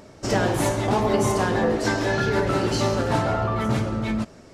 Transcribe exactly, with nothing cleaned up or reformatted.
Dance, always standard here in Laois.